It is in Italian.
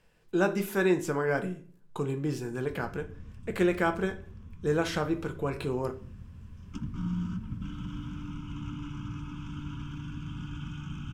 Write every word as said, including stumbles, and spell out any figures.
La differenza magari con il business delle capre è che le capre le lasciavi per qualche ora.